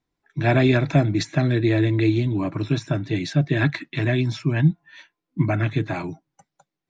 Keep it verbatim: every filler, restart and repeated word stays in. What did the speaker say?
Garai hartan biztanleriaren gehiengoa protestantea izateak eragin zuen banaketa hau.